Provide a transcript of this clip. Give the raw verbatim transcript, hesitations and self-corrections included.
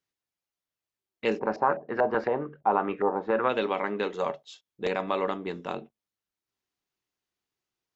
El traçat és adjacent a la microreserva del barranc dels Horts, de gran valor ambiental.